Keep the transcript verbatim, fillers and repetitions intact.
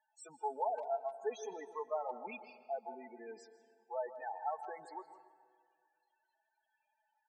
Some for what? Uh, officially for about a week, I believe it is, right now. How things look?